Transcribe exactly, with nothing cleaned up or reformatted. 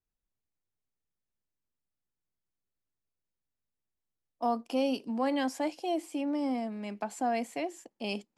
Ok, bueno, ¿sabes qué? Sí me, me pasa a veces.